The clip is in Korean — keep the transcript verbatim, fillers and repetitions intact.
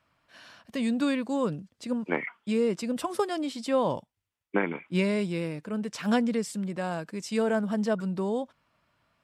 하여튼 윤도일 군 지금 네. 예 지금 청소년이시죠? 네네. 예 예. 그런데 장한 일 했습니다. 그 지혈한 환자분도